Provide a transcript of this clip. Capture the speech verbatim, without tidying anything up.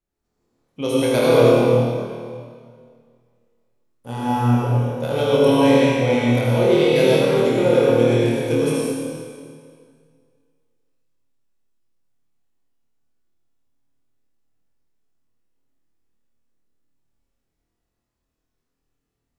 Los pecadores, ¿no? Ah, bueno, tal vez lo tome en cuenta. Oye, ¿y alguna película de comedia que a ti te guste?